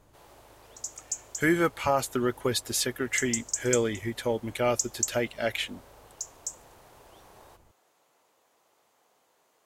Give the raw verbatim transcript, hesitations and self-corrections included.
Hoover passed the request to Secretary Hurley, who told MacArthur to take action.